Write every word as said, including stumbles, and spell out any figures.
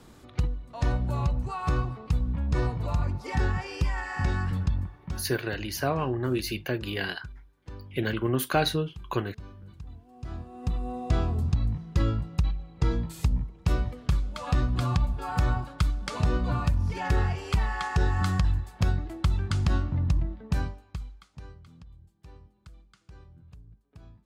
Se realizaba una visita guiada, en algunos casos con